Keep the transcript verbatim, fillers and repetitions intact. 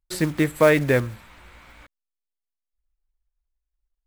simplify them.